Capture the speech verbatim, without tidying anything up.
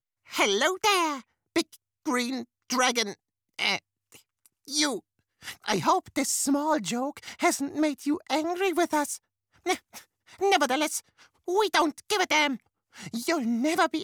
Hello there, big green dragon. Uh, you. I hope this small joke hasn't made you angry with us. Nevertheless, we don't give a damn. You'll never be